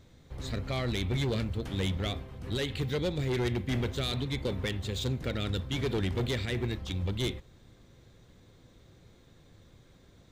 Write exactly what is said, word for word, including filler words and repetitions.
सरकार लेबगी वहनथोक लेब्रा लेखिद्रब महिरोय नुपी मचा अदुगी कॉम्पेंसेशन कनाना पीगदोरिबगे हाइबना चिंगबगे